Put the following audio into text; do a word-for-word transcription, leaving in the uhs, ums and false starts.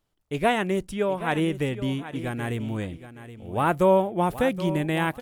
Igayanĩtio harĩ thendi igana rĩmwe. Watho wa bengi nene ya